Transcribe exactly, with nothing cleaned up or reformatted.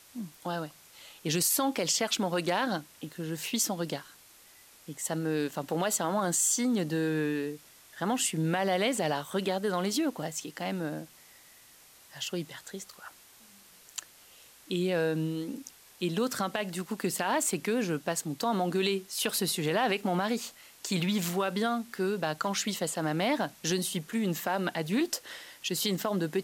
Ouais, ouais. Et je sens qu'elle cherche mon regard et que je fuis son regard. Et que ça me... Enfin, pour moi, c'est vraiment un signe de... Vraiment, je suis mal à l'aise à la regarder dans les yeux, quoi. Ce qui est quand même... Euh... Enfin, je trouve hyper triste, quoi. Et, euh... et l'autre impact, du coup, que ça a, c'est que je passe mon temps à m'engueuler sur ce sujet-là avec mon mari, qui, lui, voit bien que bah, quand je suis face à ma mère, je ne suis plus une femme adulte, je suis une forme de petite